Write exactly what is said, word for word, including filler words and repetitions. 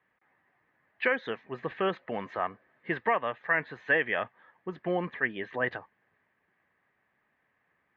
Joseph was the firstborn son. His brother, Francis Xavier, was born three years later.